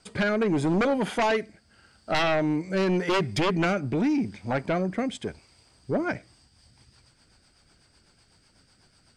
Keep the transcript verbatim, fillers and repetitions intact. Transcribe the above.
pounding. He was in the middle of a fight, um, and it did not bleed like Donald Trump's did. Why?